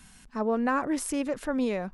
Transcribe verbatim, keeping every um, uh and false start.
I will not receive it from you.